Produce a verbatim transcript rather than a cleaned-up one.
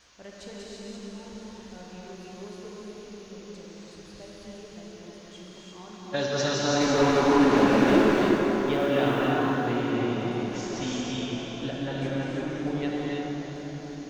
और अच्छे अच्छे y hablamos de sí, la, la libertad muy